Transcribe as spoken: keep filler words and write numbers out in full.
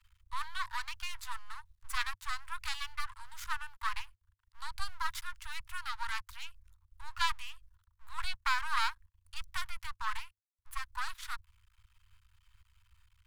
অন্য অনেকের জন্য যারা চন্দ্র ক্যালেন্ডার অনুসরণ করে নতুন বছর চৈত্র নবরাত্রি, উগাদি, গুড়ি পাড়োয়া ইত্যাদিতে পড়ে, যা কয়েক সপ্তাহ